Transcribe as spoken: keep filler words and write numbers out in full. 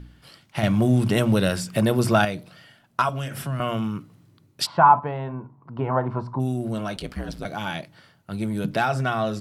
had moved in with us. And it was like, I went from shopping, getting ready for school, when like your parents were like, all right, I'm giving you a thousand dollars,